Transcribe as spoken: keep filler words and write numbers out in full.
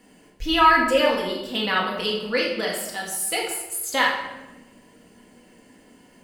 P R Daily came out with a great list of six step